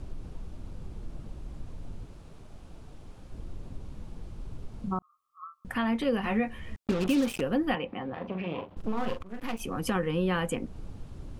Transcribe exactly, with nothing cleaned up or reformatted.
看来这个还是有一定的学问在里面的，就是猫也不是太喜欢像人一样的检